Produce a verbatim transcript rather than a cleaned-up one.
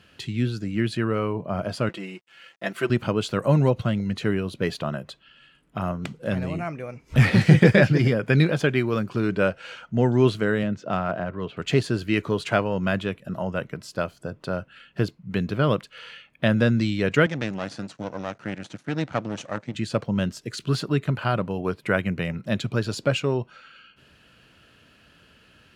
to use the Year Zero uh, S R D and freely publish their own role-playing materials based on it. Um, and I know the, what I'm doing. the, uh, the new S R D will include uh, more rules variants, uh, add rules for chases, vehicles, travel, magic, and all that good stuff that uh, has been developed. And then the uh, Dragonbane license will allow creators to freely publish R P G supplements explicitly compatible with Dragonbane and to place a special